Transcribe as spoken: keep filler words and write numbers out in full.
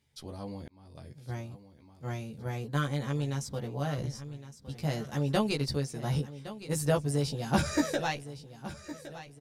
That's what I want in my life. Right. I want in my right, life. right. Not, and I mean, that's what it was. I mean, that's what because, I mean, don't get it twisted. Like, it's a dope position, y'all. Like,